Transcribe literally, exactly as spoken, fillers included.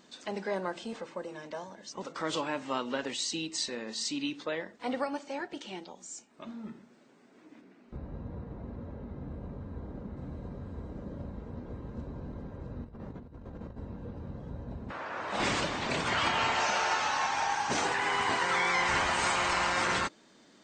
And the Grand Marquis for forty-nine dollars. Oh, the cars will have uh, leather seats, a C D player. And aromatherapy candles. Oh. Mm.